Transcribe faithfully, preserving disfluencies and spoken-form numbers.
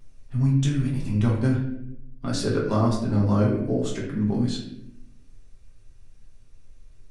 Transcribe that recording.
Can we do anything, Doctor? I said at last in a low, awe-stricken voice.